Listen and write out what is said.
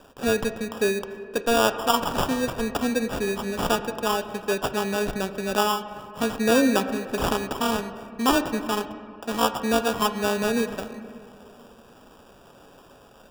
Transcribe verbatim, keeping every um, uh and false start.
purgative, but there are practices and tendencies in the psychic life of which one knows nothing at all, has known nothing for some time, might in fact perhaps never have known anything.